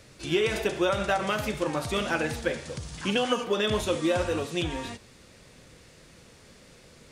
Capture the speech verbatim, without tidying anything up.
y ellas te podrán dar más información al respecto. Y no nos podemos olvidar de los niños.